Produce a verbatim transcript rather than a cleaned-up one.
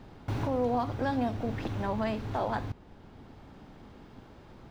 กูรู้ว่าเรื่องนี้กูผิดนะเว้ยแต่ว่า